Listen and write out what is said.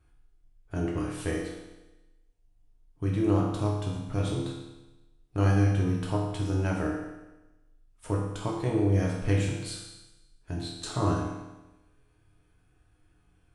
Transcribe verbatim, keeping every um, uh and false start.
and my fate. We do not talk to the present, neither do we talk to the never. For talking we have patience and time.